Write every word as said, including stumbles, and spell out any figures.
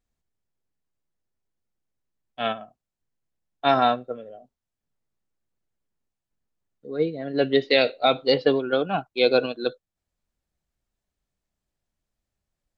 हाँ हाँ हाँ, हम समझ रहा हूँ। तो वही है, मतलब जैसे आप जैसे बोल रहे हो ना कि अगर मतलब